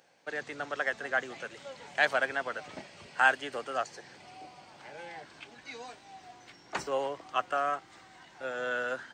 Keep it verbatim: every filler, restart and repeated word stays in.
या तीन नंबरला काहीतरी गाडी उतरली, काय फरक नाही पडत, हार जीत होतच असते. सो आता